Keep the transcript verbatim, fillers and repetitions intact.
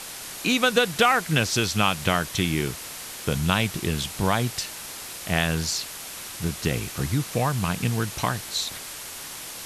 Even the darkness is not dark to you. The night is bright as the day, for you form my inward parts.